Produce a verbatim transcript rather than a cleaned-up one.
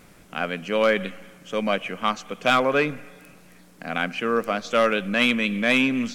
I've enjoyed so much your hospitality, and I'm sure if I started naming names,